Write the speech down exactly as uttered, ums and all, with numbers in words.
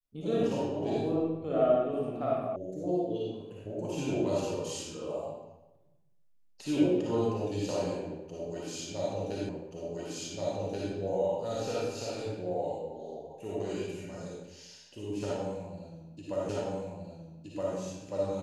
你对炒锅火锅，对啊，有什么看法？火锅我火锅其实我蛮喜欢吃的啦。其实我不论冬天夏天我都会吃。那冬天都会吃。那冬天的话，那夏夏天的话，我就会去买，就像一般像一般一般